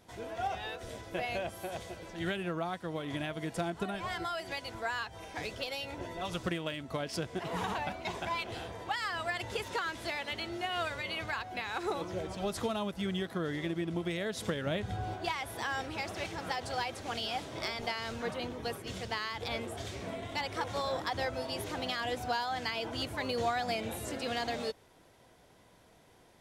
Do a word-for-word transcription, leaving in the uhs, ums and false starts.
Thanks. So you ready to rock or what? You gonna have a good time tonight? Yeah, I'm always ready to rock. Are you kidding? That was a pretty lame question. Right. Wow, we're at a Kiss concert. I didn't know. We're ready to rock now. That's right. So what's going on with you and your career? You're gonna be in the movie Hairspray, right? Yes. Um, Hairspray comes out July twentieth, and um, we're doing publicity for that. And got a couple other movies coming out as well. And I leave for New Orleans to do another movie.